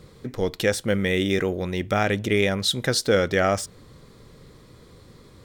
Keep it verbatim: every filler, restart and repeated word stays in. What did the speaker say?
podcast med mig, Ronny Berggren, som kan stödjas